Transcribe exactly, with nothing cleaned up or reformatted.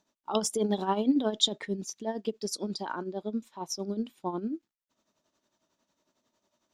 Aus den Reihen deutscher Künstler gibt es unter anderem Fassungen von